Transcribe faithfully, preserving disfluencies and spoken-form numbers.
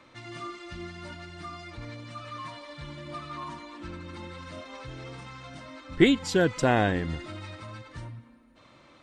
Pizza time!